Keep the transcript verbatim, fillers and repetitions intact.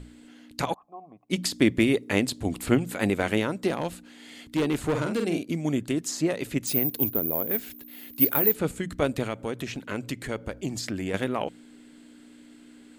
Taucht nun mit X B B eins Punkt fünf eine Variante auf, die eine vorhandene Immunität sehr effizient unterläuft, die alle verfügbaren therapeutischen Antikörper ins Leere laufen